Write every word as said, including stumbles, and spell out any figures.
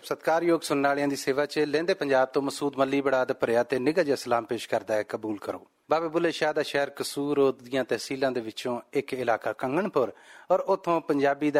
ਸਤਿਕਾਰਯੋਗ ਸੁਣਨ ਵਾਲਿਆਂ ਦੀ ਸੇਵਾ 'ਚ ਲਹਿੰਦੇ ਪੰਜਾਬ ਤੋਂ ਮਸੂਦ ਮੱਲੀ ਬੜਾਦ ਭਰਿਆ ਤੇ ਨਿੱਘਾ ਜਿਹਾ ਸਲਾਮ ਪੇਸ਼ ਕਰਦਾ ਹੈ। ਕਬੂਲ ਕਰੋ। ਬਾਬੇ ਬੁੱਲੇ ਸ਼ਾਹ ਦਾ ਸ਼ਹਿਰ ਕਸੂਰ ਦੀਆਂ ਤਹਿਸੀਲਾਂ ਦੇ ਵਿੱਚੋਂ ਇੱਕ ਇਲਾਕਾ ਕੰਗਣਪੁਰ ਔਰ ਉੱਥੋਂ ਪੰਜਾਬੀ ਦਾ